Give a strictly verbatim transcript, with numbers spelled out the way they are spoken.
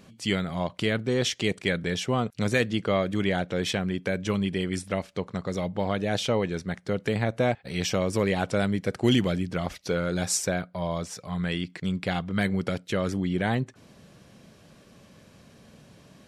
Itt jön a kérdés, két kérdés van. Az egyik a Gyuri által is említett Johnny Davis draftoknak az abbahagyása, hogy ez megtörténhet-e, és a Zoli által említett Coulibaly draft lesz-e az, amelyik inkább megmutatja az új irányt.